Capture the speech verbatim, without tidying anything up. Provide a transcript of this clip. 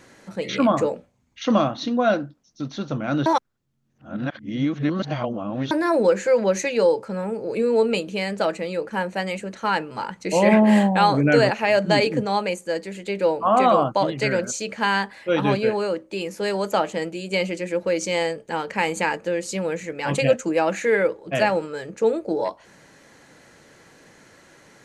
很是吗？严重。是吗？新冠是是怎么样的？啊，那有什么好玩？我那我是我是有可能我因为我每天早晨有看 Financial Time 嘛，就是然哦，后对，原来如此。还有 The 嗯嗯，Economist 的，就是这种这种啊，报这种经济学人，期刊，然后因为对对对我有订，所以我早晨第一件事就是会先呃看一下就是新闻是什么样。这个，OK，主要是在哎，我们中国。